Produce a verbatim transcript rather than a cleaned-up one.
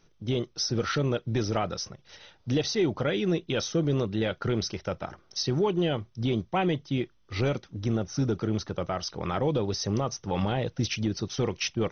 День совершенно безрадостный для всей Украины и особенно для крымских татар. Сегодня день памяти жертв геноцида крымско-татарского народа восемнадцатого мая тысяча девятьсот сорок четвёртого